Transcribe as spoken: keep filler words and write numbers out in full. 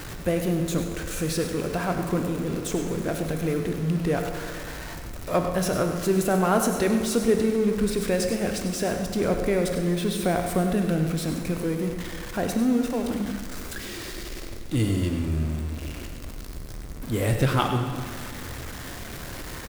backend-tungt, for eksempel, og der har vi kun en eller to, i hvert fald, der kan lave det lige der. Og, altså, og det, hvis der er meget til dem, så bliver det lige pludselig flaskehalsen, især hvis de opgaver skal løses, før frontenderen for eksempel kan rykke. Har I sådan nogle udfordringer? Øhm, ja, det har du.